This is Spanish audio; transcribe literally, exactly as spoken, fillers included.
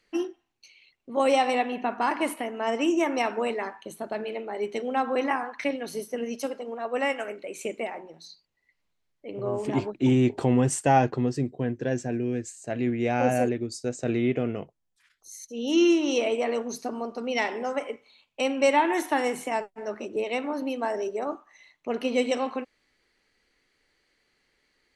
Voy a ver a mi papá, que está en Madrid, y a mi abuela, que está también en Madrid. Tengo una abuela, Ángel, no sé si te lo he dicho, que tengo una abuela de noventa y siete años. Tengo Uf, una ¿y, abuela. y cómo está? ¿Cómo se encuentra de salud? ¿Está Pues aliviada? ¿Le gusta salir o no? sí, a ella le gusta un montón. Mira, no ve- en verano está deseando que lleguemos mi madre y yo, porque yo llego con